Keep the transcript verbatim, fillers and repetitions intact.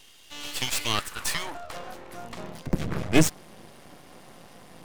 Two spots. The two... This...